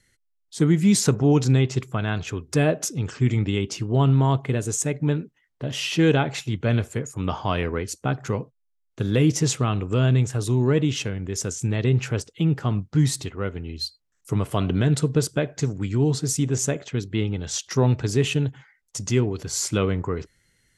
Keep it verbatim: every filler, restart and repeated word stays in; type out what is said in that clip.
So we've used subordinated financial debt, including the A T one market, as a segment that should actually benefit from the higher rates backdrop. The latest round of earnings has already shown this as net interest income boosted revenues. From a fundamental perspective, we also see the sector as being in a strong position to deal with the slowing growth.